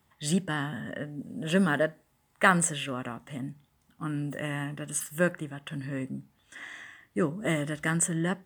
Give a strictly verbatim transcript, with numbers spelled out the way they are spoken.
super, äh, immer das ganze Jahr da hin. Und äh, das ist wirklich was von Högen. Jo, äh, das ganze Löb